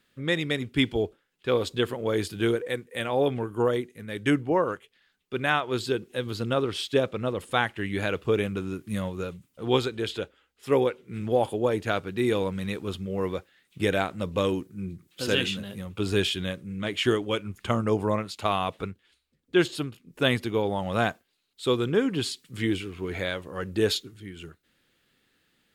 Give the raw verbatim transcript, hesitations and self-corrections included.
many, many people tell us different ways to do it, and, and all of them were great, and they did work. But now it was a, it was another step, another factor you had to put into the, you know, the it wasn't just a throw it and walk away type of deal. I mean, it was more of a get out in the boat and position set it, it, you know, position it and make sure it wasn't turned over on its top. And there's some things to go along with that. So the new diffusers we have are a disc diffuser.